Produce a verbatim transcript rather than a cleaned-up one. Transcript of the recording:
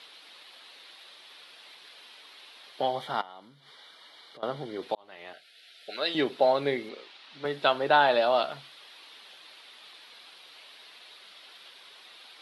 ป.สาม ตอนนั้นผมอยู่ป.ไหนอ่ะผมน่าจะอยู่ป.หนึ่งไม่จำไม่ได้แล้วอ่ะ